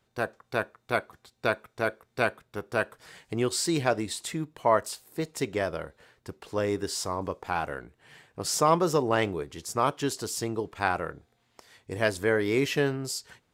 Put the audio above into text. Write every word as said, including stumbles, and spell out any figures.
tuck, tuck, tuck, tuck, tuck, tuck, tuck, tuck. And you'll see how these two parts fit together to play the samba pattern. Now, samba is a language. It's not just a single pattern. It has variations.